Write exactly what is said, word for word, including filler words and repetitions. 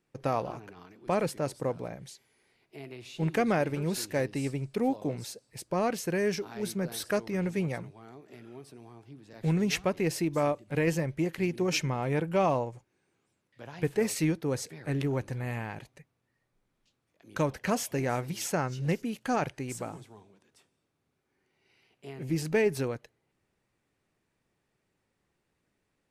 tālāk. Parastās problēmas. Un kamēr viņi uzskaitīja viņa trūkums, es pāris reižu uzmetu skatienu viņam. Un viņš patiesībā reizēm piekrītoši māja ar galvu. Bet es jutos ļoti neērti. Kaut kas tajā visā nebija kārtībā. Visbeidzot,